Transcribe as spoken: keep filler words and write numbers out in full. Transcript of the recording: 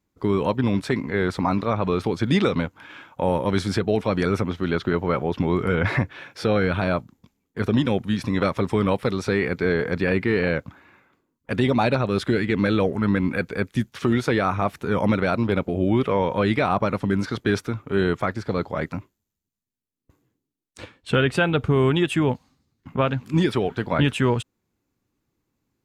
gået op i nogle ting, øh, som andre har været stort set ligeglade med. Og, og hvis vi ser bort fra, at vi alle sammen selvfølgelig er skøre på hver vores måde, øh, så øh, har jeg efter min overbevisning i hvert fald fået en opfattelse af, at, øh, at jeg ikke er... at det ikke er mig, der har været skør igennem alle årene, men at, at de følelser, jeg har haft øh, om, at verden vender på hovedet, og, og ikke arbejder for menneskers bedste, øh, faktisk har været korrekte. Så Alexander på niogtyve år, var det? niogtyve år, det er korrekt. niogtyve år.